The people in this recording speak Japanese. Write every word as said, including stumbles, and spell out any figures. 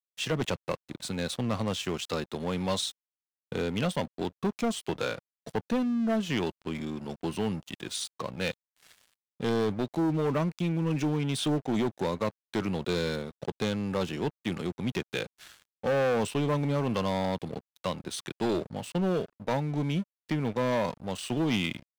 調べちゃったっていうですね、そんな話をしたいと思います。えー、皆さん、ポッドキャストで古典ラジオというのご存知ですかね。えー、僕もランキングの上位にすごくよく上がってるので、古典ラジオっていうのをよく見てて、ああ、そういう番組あるんだなと思ったんですけど、まあ、その番組っていうのが、まあ、すごい